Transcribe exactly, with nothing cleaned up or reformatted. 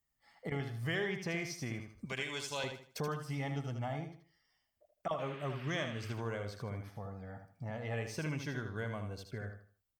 It was very tasty, but it was like towards the end of the night. Oh, a, a rim is the word I was going for there. Yeah, it had a cinnamon sugar rim on this beer.